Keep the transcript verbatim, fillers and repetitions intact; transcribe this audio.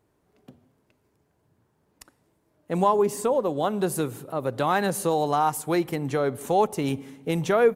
And while we saw the wonders of, of a dinosaur last week in Job forty, in Job